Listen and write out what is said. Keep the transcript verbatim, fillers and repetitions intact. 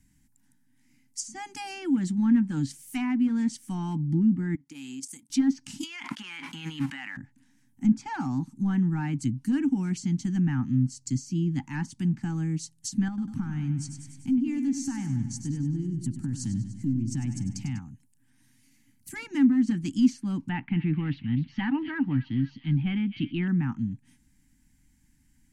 Sunday was one of those fabulous fall bluebird days that just can't get any better, until one rides a good horse into the mountains to see the aspen colors, smell the pines, and hear the silence that eludes a person who resides in town. Three members of the East Slope Backcountry Horsemen saddled our horses and headed to Ear Mountain,